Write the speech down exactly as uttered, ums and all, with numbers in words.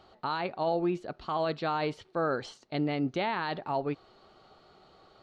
I always apologize first, and then Dad always